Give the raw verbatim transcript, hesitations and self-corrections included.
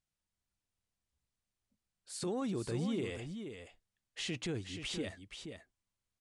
所有的夜是这一片。